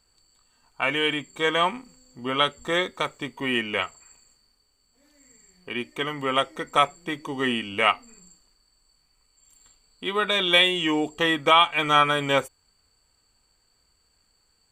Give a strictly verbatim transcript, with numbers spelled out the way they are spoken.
അതിലൊരിക്കലും വിളക്ക് കത്തിക്കുകയില്ല. ഒരിക്കലും വിളക്ക് കത്തിക്കുകയില്ല. ഇവിടെ ലൻ യൂഖിദ എന്നാണ്